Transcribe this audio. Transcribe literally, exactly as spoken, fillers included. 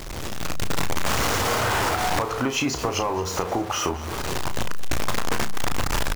Подключись, пожалуйста, к уксу.